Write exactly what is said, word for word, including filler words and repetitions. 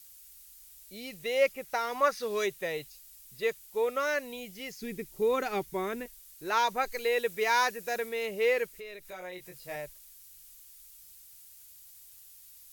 ई देखि तामस होइत अछि जे कोना निजी सूदिखोर अपन लाभक लेल ब्याज दरमे हेरफेर करैत छथि।